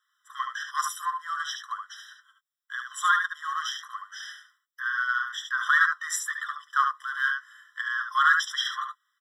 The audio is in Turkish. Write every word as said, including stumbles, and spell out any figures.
Astrobiyoloji koymuş. E, uzaylı biyoloji koymuş. E, işte hayat destek habitatları, e, araç taşıma